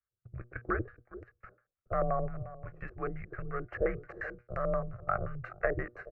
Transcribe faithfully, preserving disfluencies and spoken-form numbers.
with the residents, um, which is where you can rotate um, and edit